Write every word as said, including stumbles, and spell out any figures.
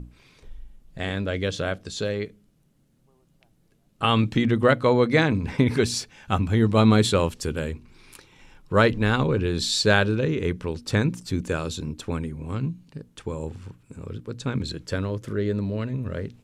And I guess I have to say, I'm Peter Greco again, because I'm here by myself today. Right now, it is Saturday, April tenth, two thousand twenty-one, at twelve, what time is it, ten oh three in the morning, right?